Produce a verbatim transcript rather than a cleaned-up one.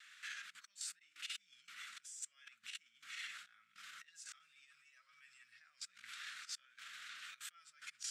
because the key, the sliding key, um, is only in the aluminium housing. So as far as I can see,